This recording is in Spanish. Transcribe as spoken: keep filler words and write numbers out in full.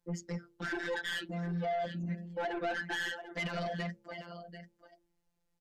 Pero después, pero después.